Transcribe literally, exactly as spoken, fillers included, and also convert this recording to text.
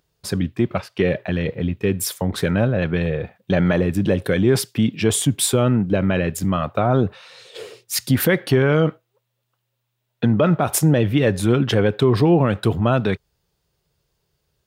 responsabilité parce qu'elle elle était dysfonctionnelle, elle avait la maladie de l'alcoolisme, puis je soupçonne de la maladie mentale. Ce qui fait que une bonne partie de ma vie adulte, j'avais toujours un tourment de